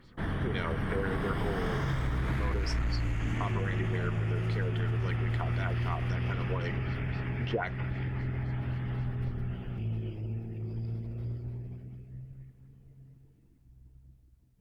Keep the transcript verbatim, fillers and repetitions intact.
you know, their their whole modus operating there for their character, like we caught that cop, that kind of like Jack.